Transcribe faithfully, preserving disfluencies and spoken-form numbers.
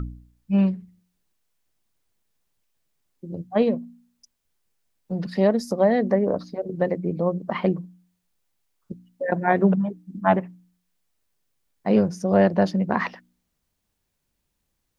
مم. ايوه، الخيار الصغير ده يبقى الخيار البلدي اللي هو بيبقى حلو. معلومة، عارف. ايوه الصغير ده عشان يبقى احلى.